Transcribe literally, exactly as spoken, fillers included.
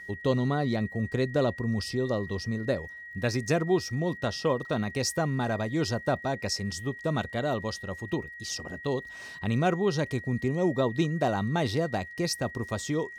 autònoma i en concret de la promoció del dos mil deu. Desitjar-vos molta sort en aquesta meravellosa etapa que sens dubte marcarà el vostre futur i, sobretot, animar-vos a que continueu gaudint de la màgia d'aquesta professió